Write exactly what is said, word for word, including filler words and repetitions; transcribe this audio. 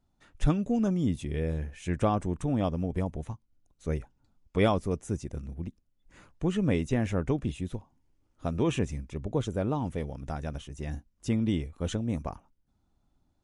成功的秘诀是抓住重要的目标不放，所以啊，不要做自己的奴隶。不是每件事都必须做，很多事情只不过是在浪费我们大家的时间、精力和生命罢了。